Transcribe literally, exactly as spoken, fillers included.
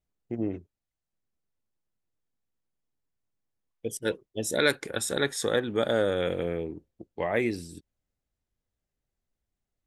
مم. بس أسألك أسألك سؤال بقى، وعايز